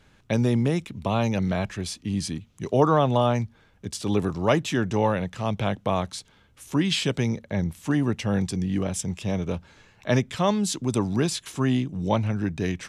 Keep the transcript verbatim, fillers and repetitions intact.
And they make buying a mattress easy. You order online, it's delivered right to your door in a compact box, free shipping and free returns in the U S and Canada, and it comes with a risk-free one hundred day